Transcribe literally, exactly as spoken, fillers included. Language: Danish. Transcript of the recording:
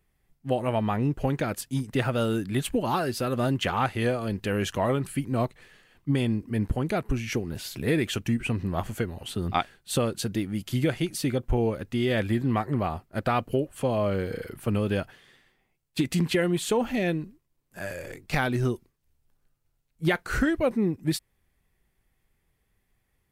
hvor der var mange point guards i. Det har været lidt sporadisk, så har der været en Jar her og en Darius Garland, fint nok. Men, men point guard-positionen er slet ikke så dyb, som den var for fem år siden. Nej. Så, så det, vi kigger helt sikkert på, at det er lidt en mangelvare, at der er brug for, øh, for noget der. Din Jeremy Sochan-kærlighed, øh, jeg køber den, hvis